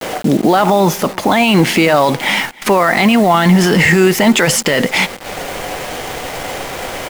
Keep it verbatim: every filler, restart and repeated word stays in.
levels the playing field for anyone who's who's interested.